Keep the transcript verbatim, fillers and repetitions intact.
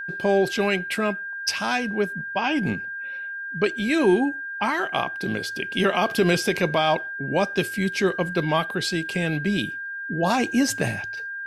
poll showing Trump tied with Biden. But you are optimistic. You're optimistic about what the future of democracy can be. Why is that?